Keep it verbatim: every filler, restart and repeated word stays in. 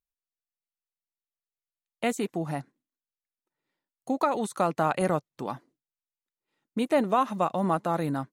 Esipuhe. Kuka uskaltaa erottua? Miten vahva oma tarina